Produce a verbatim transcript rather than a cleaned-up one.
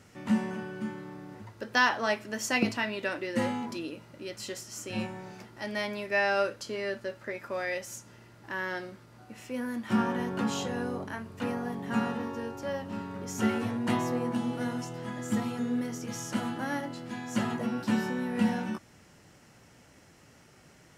But that, like, the second time you don't do the D. It's just a C. And then you go to the pre-chorus. Um, You're feeling hot at the show, I'm feeling hot at the da. You say you miss me the most, I say I miss you so much. Something keeps me real.